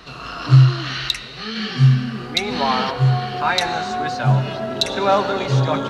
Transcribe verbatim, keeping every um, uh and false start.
Meanwhile, high in the Swiss Alps, two elderly Scotch